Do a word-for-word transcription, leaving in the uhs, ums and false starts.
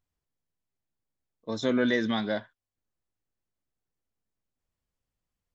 ¿O solo lees manga?